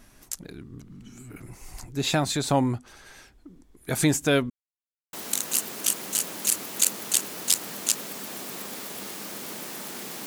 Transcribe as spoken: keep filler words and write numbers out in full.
det känns ju som, ja, finns det